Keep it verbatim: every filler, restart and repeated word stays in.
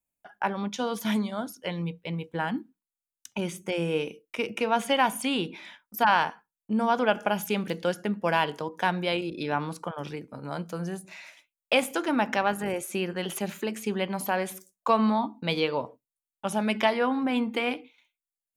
a lo mucho dos años en mi, en mi plan, este, que, que va a ser así. O sea, no va a durar para siempre, todo es temporal, todo cambia y, y vamos con los ritmos, ¿no? Entonces, esto que me acabas de decir del ser flexible, no sabes cómo me llegó. O sea, me cayó un veinte